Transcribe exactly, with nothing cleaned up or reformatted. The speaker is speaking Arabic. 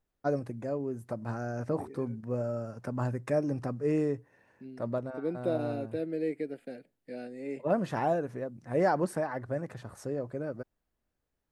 بعد ما تتجوز، طب هتخطب، آه، طب هتتكلم، طب ايه؟ مم. طب انا طب انت آه، هتعمل ايه كده فعلا؟ يعني ايه؟ والله مش عارف يا ابني. هي بص، هي عجباني كشخصية وكده،